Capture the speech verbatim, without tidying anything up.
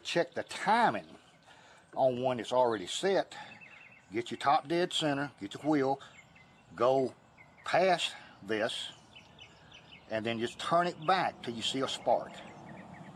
Check the timing on one that's already set. Get your top dead center, get your wheel, go past this, and then just turn it back till you see a spark.